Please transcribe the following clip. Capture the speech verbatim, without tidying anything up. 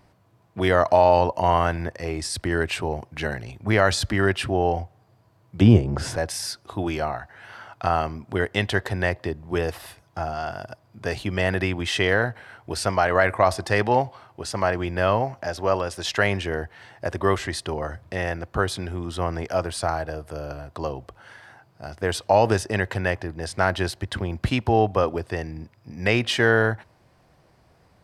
we are all on a spiritual journey. We are spiritual beings. That's who we are. Um, we're interconnected with uh, the humanity we share with somebody right across the table, with somebody we know, as well as the stranger at the grocery store and the person who's on the other side of the globe. Uh, there's all this interconnectedness, not just between people, but within nature.